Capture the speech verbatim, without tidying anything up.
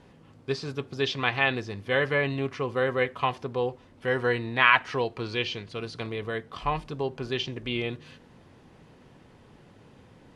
This is the position my hand is in. Very, very neutral, very, very comfortable, very, very natural position. So this is going to be a very comfortable position to be in.